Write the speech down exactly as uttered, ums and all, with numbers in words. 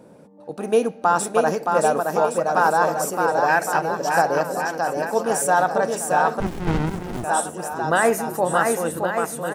O primeiro passo o primeiro para recuperar passo, o foco é parar de celebrar a multitarefa e começar a praticar. Mais informações, informações